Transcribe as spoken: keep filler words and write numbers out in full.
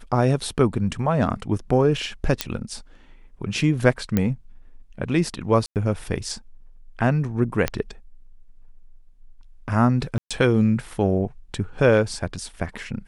I have spoken to my aunt with boyish petulance. When she vexed me, at least it was to her face, and regretted, and atoned for to her satisfaction.